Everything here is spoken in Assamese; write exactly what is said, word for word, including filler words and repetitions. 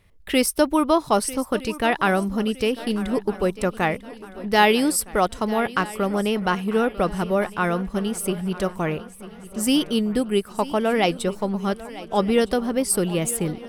খ্ৰীষ্টপূৰ্ব ষষ্ঠ শতিকাৰ আৰম্ভণিতে সিন্ধু উপত্যকাৰ দাৰিয়ুছ প্ৰথমৰ আক্ৰমণে বাহিৰৰ প্ৰভাৱৰ আৰম্ভণি চিহ্নিত কৰে যি ইণ্ডো গ্ৰীকসকলৰ ৰাজ্যসমূহত অবিৰতভাৱে চলি আছিল।